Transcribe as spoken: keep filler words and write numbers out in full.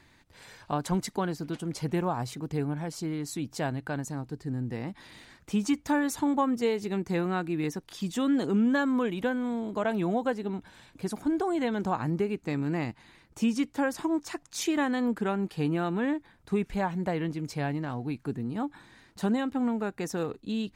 어, 정치권에서도 좀 제대로 아시고 대응을 하실 수 있지 않을까 하는 생각도 드는데 디지털 성범죄에 지금 대응하기 위해서 기존 음란물 이런 거랑 용어가 지금 계속 혼동이 되면 더 안 되기 때문에 디지털 성착취라는 그런 개념을 도입해야 한다 이런 지금 제안이 나오고 있거든요. 전혜연 평론가께서 이